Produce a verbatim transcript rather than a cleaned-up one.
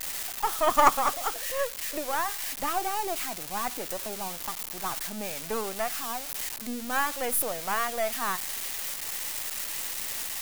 หรือว่าได้ได้เลยค่ะเดี๋ยวว่าเดี๋ยวจะไปลองตัดกุหลาบเขมรดูนะคะดีมากเลยสวยมากเลยค่ะ